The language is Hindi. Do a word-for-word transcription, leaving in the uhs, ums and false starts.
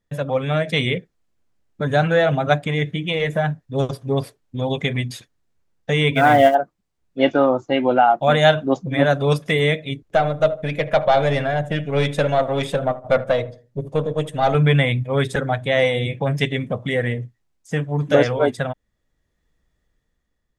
ऐसा बोलना नहीं चाहिए। पर जान दो यार, मजाक के लिए ठीक है ऐसा, दोस्त दोस्त लोगों के बीच, सही है कि हाँ नहीं। यार, ये तो सही बोला और आपने। यार, दोस्तों में। मेरा दोस्त है एक इतना, मतलब क्रिकेट का पागल है ना, सिर्फ रोहित शर्मा रोहित शर्मा करता है। उसको तो कुछ मालूम भी नहीं रोहित शर्मा क्या है, कौन सी टीम का प्लेयर है। सिर्फ उड़ता है बस भाई, रोहित शर्मा।